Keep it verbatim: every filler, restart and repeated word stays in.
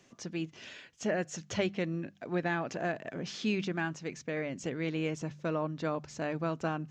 to be to, to taken without a, a huge amount of experience. It really is a full-on job. So well done.